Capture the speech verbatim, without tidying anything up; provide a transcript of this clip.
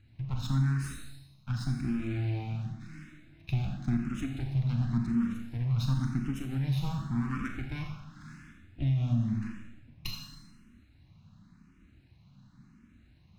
personas hace que, que, que el proyecto tenga que continuar. Queremos ser respetuosos con eso, lo vamos a respetar. Eh,